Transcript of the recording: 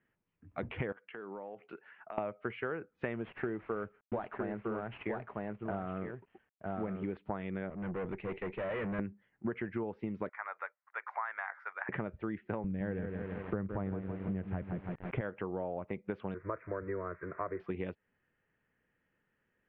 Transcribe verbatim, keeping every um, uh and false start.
a character role to, uh, for sure. Same is true for Black Klansman last year. Black Klansman uh, last year uh, when he was playing a member of the K K K, and then Richard Jewell seems like kind of the the climax of that kind of three film narrative for him playing this you know, type, type, type character role. I think this one is much more nuanced, and obviously he has